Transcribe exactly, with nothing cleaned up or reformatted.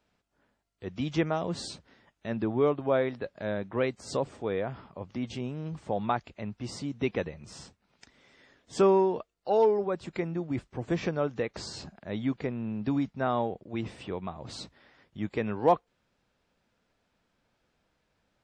a D J mouse, and the worldwide uh, great software of DJing for Mac and P C, Decadence. So all what you can do with professional decks, uh, you can do it now with your mouse. You can rock